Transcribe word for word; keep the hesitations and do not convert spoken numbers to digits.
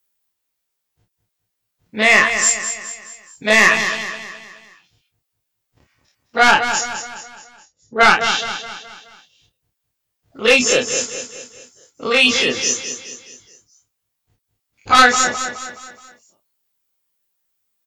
mass, math, rut, rush, leases, leashes, parcel,